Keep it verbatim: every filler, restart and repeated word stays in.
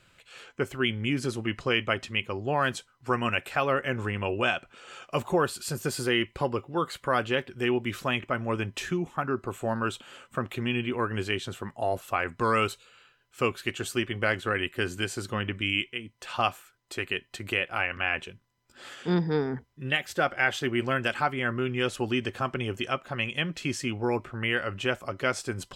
The three muses will be played by Tamika Lawrence, Ramona Keller, and Rima Webb. Of course, since this is a public works project, they will be flanked by more than two hundred performers from community organizations from all five boroughs. Folks, get your sleeping bags ready, because this is going to be a tough ticket to get, I imagine. Mm-hmm. Next up, Ashley, we learned that Javier Munoz will lead the company of the upcoming M T C world premiere of Jeff Augustin's